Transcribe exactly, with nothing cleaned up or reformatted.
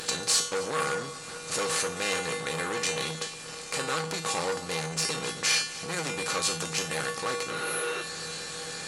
instance, a worm, though from man it may originate, cannot be called man's image, merely because of the generic likeness.